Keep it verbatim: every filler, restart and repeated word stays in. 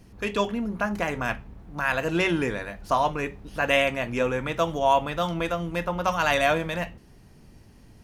เฮ้ยโจ๊กนี่มึงตั้งใจมามาแล้วก็เล่นเลยแหละเนี่ยซ้อมเลยแสดงอย่างเดียวเลยไม่ต้องวอร์มไม่ต้องไม่ต้องไม่ต้องไม่ต้องอะไรแล้วใช่ไหมเนี่ย